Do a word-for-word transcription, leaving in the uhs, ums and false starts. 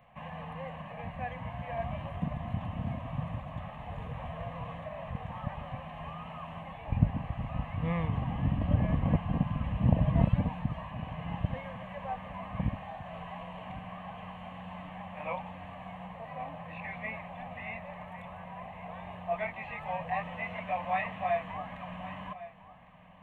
सारी मिट्टी आ गई। हेलो, एक्सक्यूज मी प्लीज, अगर किसी को एस टी सी का वाइल्ड फायर